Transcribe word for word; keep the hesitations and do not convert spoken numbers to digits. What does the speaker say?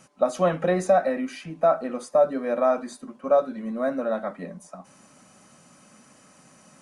La sua impresa è riuscita e lo stadio verrà ristrutturato diminuendone la capienza.